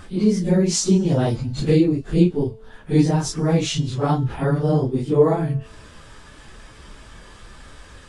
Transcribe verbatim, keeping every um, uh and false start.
It is very stimulating to be with people whose aspirations run parallel with your own.